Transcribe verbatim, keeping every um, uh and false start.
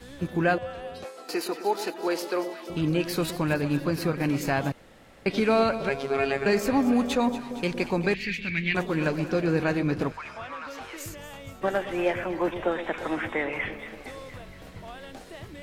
vinculado al proceso por secuestro y nexos con la delincuencia organizada. Regidora, regidora, le agradecemos mucho el que converse esta mañana con el auditorio de Radio Metrópoli. Buenos días, un gusto estar con ustedes.